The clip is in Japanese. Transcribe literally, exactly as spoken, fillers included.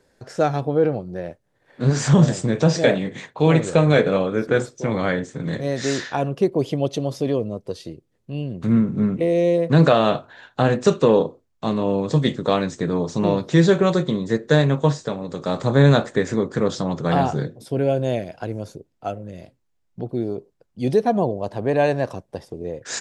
たくさん運べるもんで、うん、そうですね。確かね、に、効率考そうだよね。えたら絶対そっちの方がそうそ早いですよう。ね。ね、で、あの、結構日持ちもするようになったし。うん。うんうん。えなんか、あれ、ちょっと、あの、トピックがあるんですけど、そー、うの、ん。給食の時に絶対残してたものとか、食べれなくてすごい苦労したものとかありまあ、す？それはね、あります。あのね、僕、ゆで卵が食べられなかった人で、